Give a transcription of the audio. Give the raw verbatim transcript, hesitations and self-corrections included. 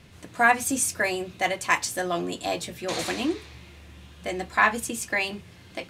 the privacy screen that attaches along the edge of your awning, then the privacy screen that